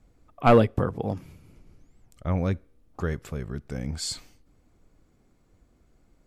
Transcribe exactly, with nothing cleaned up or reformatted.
I like purple. I don't like grape flavored things.